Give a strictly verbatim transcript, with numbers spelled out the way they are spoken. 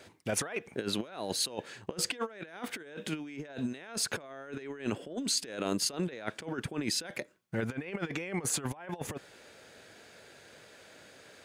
That's right. As well. So let's get right after it. We had NASCAR. They were in Homestead on Sunday, October twenty-second. The name of the game was Survival for...